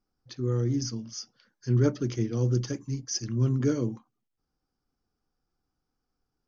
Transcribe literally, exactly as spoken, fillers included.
to our easels and replicate all the techniques in one go.